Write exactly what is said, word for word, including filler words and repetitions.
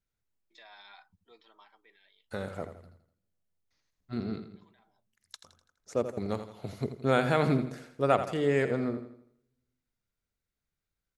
จะโดนทรมานทำเป็นอะไรอย่างเงี้ยอ่าครับอืมอืมสำหรับผมเนาะถ้ามันระดับที่มัน